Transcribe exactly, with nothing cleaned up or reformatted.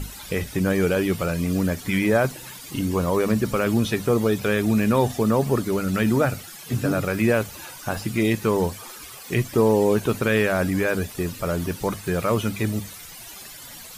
este, no hay horario para ninguna actividad, y bueno, obviamente para algún sector puede traer algún enojo, ¿no? Porque bueno, no hay lugar, esta es la realidad, así que esto esto esto trae a aliviar este, para el deporte de Rawson, que es muy